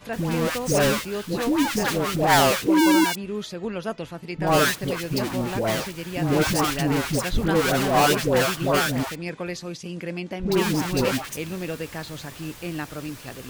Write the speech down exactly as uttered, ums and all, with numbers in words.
trescientos veintiocho por coronavirus, según los datos facilitados este mediodía por la Consellería de Sanidad. Tras una jornada de estabilidad este miércoles, hoy se incrementa en veintinueve el número de casos aquí en la provincia de Lugo.